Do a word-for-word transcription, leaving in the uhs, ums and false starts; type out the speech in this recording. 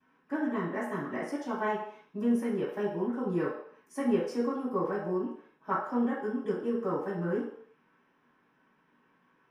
Các ngân hàng đã giảm lãi suất cho vay, nhưng doanh nghiệp vay vốn không nhiều, doanh nghiệp chưa có nhu cầu vay vốn hoặc không đáp ứng được yêu cầu vay mới.